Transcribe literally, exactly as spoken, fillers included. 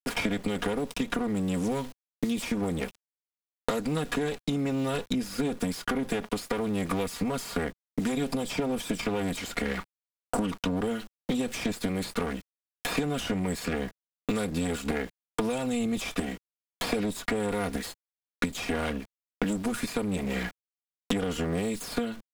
В черепной коробке кроме него ничего нет. Однако именно из этой скрытой от посторонних глаз массы берет начало все человеческое. Культура и общественный строй. Все наши мысли, надежды, планы и мечты. Вся людская радость, печаль, любовь и сомнения. И, разумеется,